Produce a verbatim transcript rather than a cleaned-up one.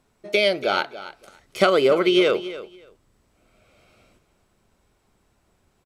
Dan got. Kelly, over to you.